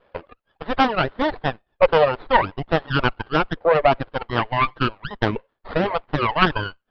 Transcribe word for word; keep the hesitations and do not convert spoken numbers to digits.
If you're talking like this, then that's a lot of story because you're going to project the quarterback is going to be a long-term leader. Same with Carolina.